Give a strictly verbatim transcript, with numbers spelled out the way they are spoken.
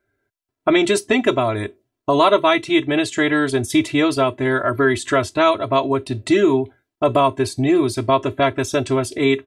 I mean, just think about it. A lot of I T administrators and C T Os out there are very stressed out about what to do about this news, about the fact that CentOS eight